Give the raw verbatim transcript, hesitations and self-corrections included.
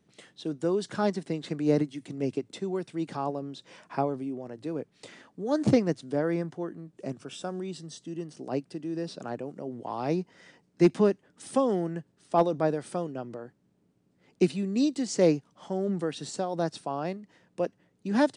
So those kinds of things can be added. You can make it two or three columns, however you want to do it. One thing that's very important, and for some reason students like to do this, and I don't know why, they put phone followed by their phone number. If you need to say home versus cell, that's fine, but you have